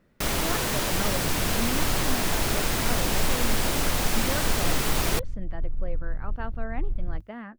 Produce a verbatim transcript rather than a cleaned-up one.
Synthetic flavor, alfalfa or anything like that.